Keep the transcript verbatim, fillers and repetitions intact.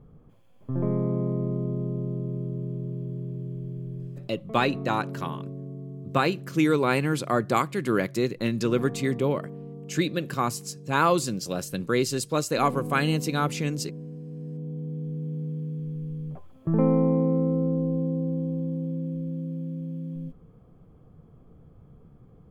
At Byte dot com. Byte clear liners are doctor-directed and delivered to your door. Treatment costs thousands less than braces, plus they offer financing options.